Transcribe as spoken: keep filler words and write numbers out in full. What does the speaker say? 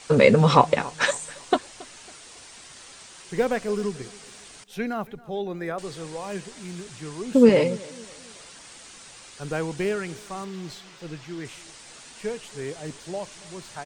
没那么好呀。To go back a little bit, soon after Paul and the others arrived in Jerusalem, and they were bearing funds for the Jewish church there, a plot was hatched.